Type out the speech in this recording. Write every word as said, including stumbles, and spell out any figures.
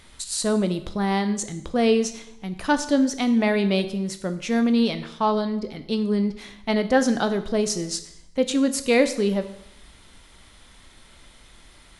So many plans and plays and customs and merrymakings from Germany and Holland and England and a dozen other places that you would scarcely have